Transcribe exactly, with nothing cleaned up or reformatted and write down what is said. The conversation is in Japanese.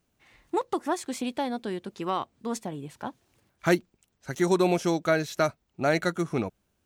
もっと詳しく知りたいなというときはどうしたらいいですか？はい、先ほども紹介した内閣府の